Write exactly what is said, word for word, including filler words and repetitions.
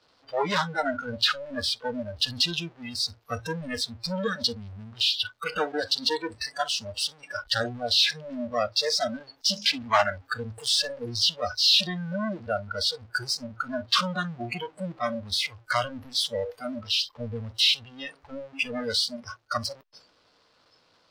모의한다는 그런 측면에서 보면 전체주의 비해서 어떤 면에서는 불리한 점이 있는 것이죠. 그렇다고 우리가 전체주의를 택할 수는 없습니까? 자유와 생명과 재산을 지키려고 하는 그런 굳센 의지와 실행 능력이라는 것은 그것은 그냥 첨단 무기를 구입하는 것으로 가름될 수가 없다는 것이 공병호 티비의 공병호였습니다. 감사합니다.